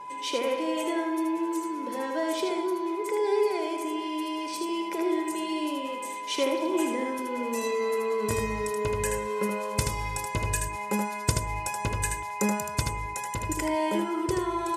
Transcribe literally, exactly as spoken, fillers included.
शरणं भवशङ्करदेशिकमे शरणं